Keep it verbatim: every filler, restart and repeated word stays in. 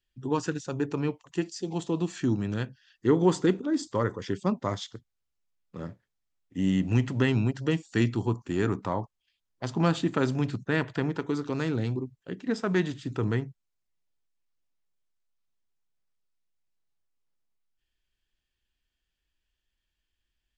Eu gostaria de saber também o porquê que você gostou do filme, né? Eu gostei pela história, que eu achei fantástica, né? E muito bem, muito bem feito o roteiro e tal. Mas como eu assisti faz muito tempo, tem muita coisa que eu nem lembro. Aí queria saber de ti também.